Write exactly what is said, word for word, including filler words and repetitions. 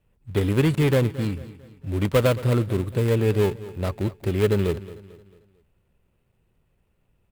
Delivery చేయడానికి ముడి పదార్థాలు దొరుకుతాయో లేదో నాకు తెలియడం లేదు.